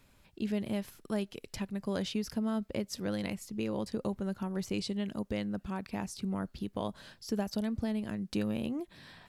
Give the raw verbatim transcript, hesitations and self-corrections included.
even if like technical issues come up, it's really nice to be able to open the conversation and open the podcast to more people. So that's what I'm planning on doing.